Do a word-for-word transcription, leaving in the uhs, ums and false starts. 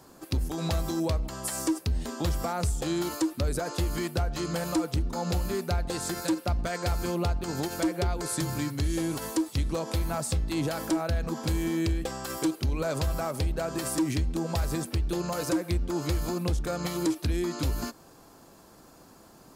Tô fumando a com os parceiros, nós atividade menor de comunidade. Se tentar pegar meu lado, eu vou pegar o seu primeiro. De Glock na cinta e jacaré no peito. Eu tô levando a vida desse jeito, mas respeito nós é gueto vivo nos caminhos estreitos.